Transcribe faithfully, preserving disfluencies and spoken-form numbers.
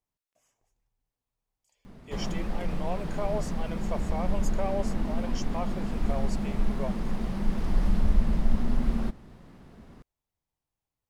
Wir stehen einem Normenchaos, einem Verfahrenschaos und einem sprachlichen Chaos gegenüber.